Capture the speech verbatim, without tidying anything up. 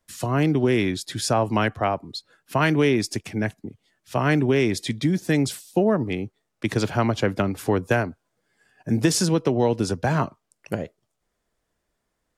find ways to solve my problems, find ways to connect me, find ways to do things for me because of how much I've done for them. And this is what the world is about. Right.